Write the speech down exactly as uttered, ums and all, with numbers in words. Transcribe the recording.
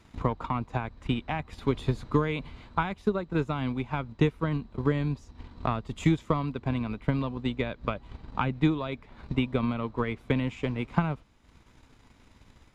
Pro Contact T X, which is great. I actually like the design. We have different rims uh, to choose from depending on the trim level that you get, but I do like the gunmetal gray finish, and they kind of